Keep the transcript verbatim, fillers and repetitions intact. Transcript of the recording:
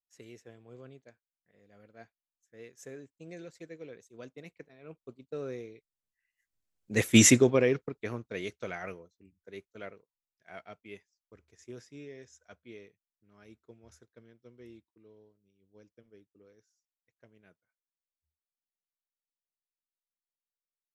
Sí, se ve muy bonita, eh, la verdad. Se, se distinguen los siete colores. Igual tienes que tener un poquito de, de físico para ir porque es un trayecto largo, es un trayecto largo a, a pie, porque sí o sí es a pie. No hay como acercamiento en vehículo ni vuelta en vehículo, es, es caminata.